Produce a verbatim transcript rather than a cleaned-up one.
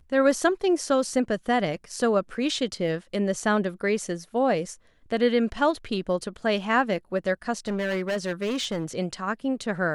There was something so sympathetic, so appreciative in the sound of Grace's voice that it impelled people to play havoc with their customary reservations in talking to her.